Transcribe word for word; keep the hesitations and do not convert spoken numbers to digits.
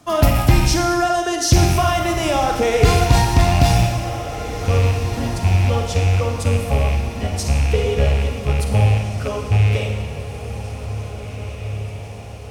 Feature elements you'd find in the arcade. Code, logic, go to form. Next data inputs more code game.